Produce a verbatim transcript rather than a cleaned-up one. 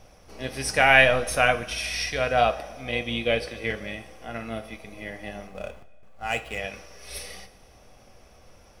And if this guy outside would shut up, maybe you guys could hear me. I don't know if you can hear him, but I can.